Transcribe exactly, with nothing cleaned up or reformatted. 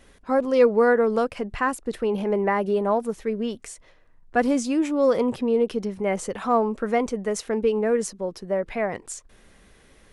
Hardly a word or look had passed between him and Maggie in all the three weeks, but his usual incommunicativeness at home prevented this from being noticeable to their parents.